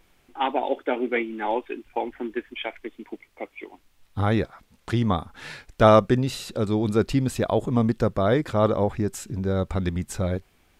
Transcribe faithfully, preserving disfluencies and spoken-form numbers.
aber auch darüber hinaus in Form von wissenschaftlichen Publikationen. Ah ja, prima. Da bin ich, also unser Team ist ja auch immer mit dabei, gerade auch jetzt in der Pandemiezeit.